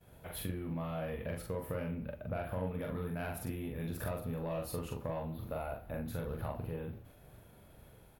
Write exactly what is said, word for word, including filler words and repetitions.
to my ex-girlfriend back home, and it got really nasty, and it just caused me a lot of social problems with that, and it's really complicated.